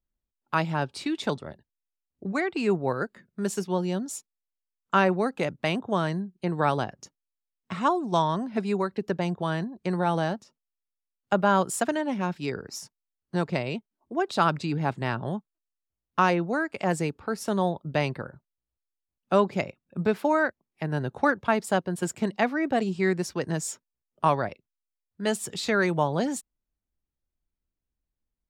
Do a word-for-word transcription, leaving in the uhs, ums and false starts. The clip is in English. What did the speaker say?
I have two children. Where do you work, Missus Williams? I work at Bank One in Rowlett. How long have you worked at the Bank One in Rowlett? About seven and a half years. Okay. What job do you have now? I work as a personal banker. Okay. Before, and then the court pipes up and says, can everybody hear this witness? All right. Miss Sherry Wallace.